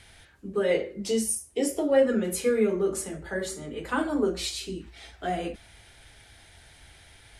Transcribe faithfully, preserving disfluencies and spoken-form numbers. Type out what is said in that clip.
but just, it's the way the material looks in person. It kind of looks cheap. Like,